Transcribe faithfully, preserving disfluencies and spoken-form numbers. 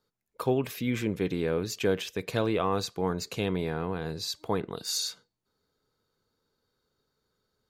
Cold Fusion Videos judged the Kelly Osbourne's cameo as pointless.